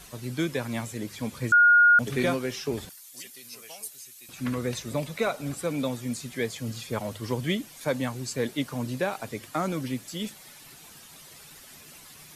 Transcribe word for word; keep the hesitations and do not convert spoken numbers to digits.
Lors des deux dernières élections présidentielles. C'était une mauvaise chose. Oui, je pense que c'était une mauvaise chose. En tout cas, nous sommes dans une situation différente aujourd'hui. Fabien Roussel est candidat avec un objectif,